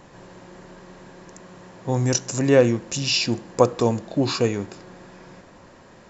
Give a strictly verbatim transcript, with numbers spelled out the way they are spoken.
умертвляю пищу потом кушают